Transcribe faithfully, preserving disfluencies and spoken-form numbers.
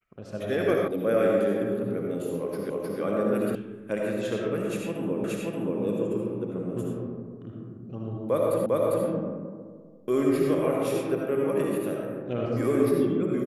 Şeye Mesela baktım, bayağı ilgilendim depremden sonra. Çünkü, çünkü annem herkes, herkes dışarıda. Ben hiç çıkmadım var, hiç çıkmadım var. Evde oturdum depremden Hı sonra. hı. Hı hı. Anladım. Baktım, baktım. Öncü ve artçı deprem var ya iki tane. Bir Evet. öncü geliyor,